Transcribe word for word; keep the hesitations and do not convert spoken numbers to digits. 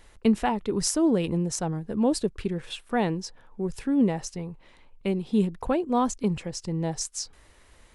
In fact, it was so late in the summer that most of Peter's friends were through nesting, and he had quite lost interest in nests.